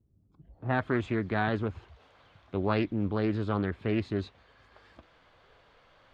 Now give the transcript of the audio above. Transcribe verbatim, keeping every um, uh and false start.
heifers here, guys, with the white and blazes on their faces.